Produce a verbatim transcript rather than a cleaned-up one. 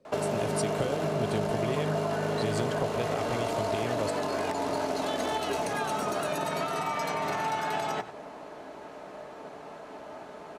Das ist ein F C Köln mit dem Problem, sie sind komplett abhängig von dem, was...